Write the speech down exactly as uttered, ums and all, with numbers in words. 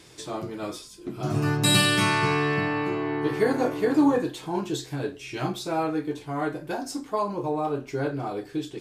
So, you know, um, but hear the, hear the way the tone just kind of jumps out of the guitar. That, that's the problem with a lot of Dreadnought acoustic